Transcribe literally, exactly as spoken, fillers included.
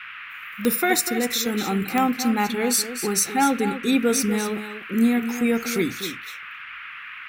The first election on county matters was held in Ebbers Mill, near Queer Creek.